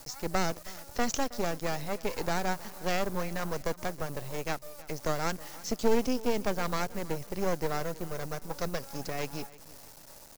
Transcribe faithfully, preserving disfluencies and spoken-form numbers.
इसके बाद फैसला किया गया है कि इदारा गैर मुइना मुद्दत तक बंद रहेगा। इस दौरान सिक्योरिटी के इंतजामात में बेहतरी और दीवारों की मुरम्मत मुकम्मल की जाएगी।